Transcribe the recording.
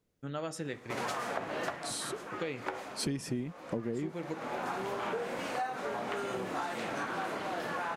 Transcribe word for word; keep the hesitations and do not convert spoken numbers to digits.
Una base eléctrica. Ok. Sí, sí, ok. Super por...